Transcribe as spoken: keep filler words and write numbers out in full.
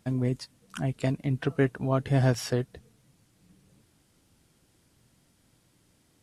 language, I can interpret what he has said.